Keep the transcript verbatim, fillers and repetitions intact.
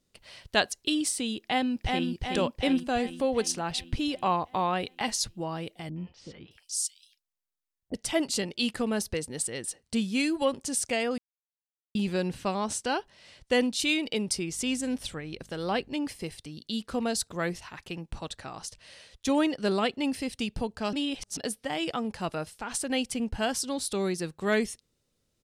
That's ecmp.info forward slash P R I S Y N C. Attention e-commerce businesses, do you want to scale even faster? Then tune into season three of the Lightning fifty e-commerce growth hacking podcast. Join the Lightning fifty podcast as they uncover fascinating personal stories of growth